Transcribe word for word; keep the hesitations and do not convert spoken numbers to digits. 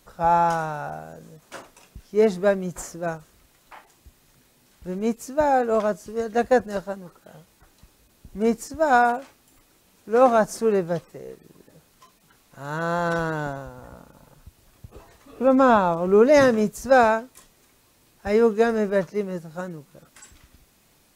חד, כי יש בה מצווה. ומצווה לא רצו, הדלקת נר חנוכה. מצווה לא רצו לבטל. אה. כלומר, לולא המצווה, היו גם מבטלים את חנוכה.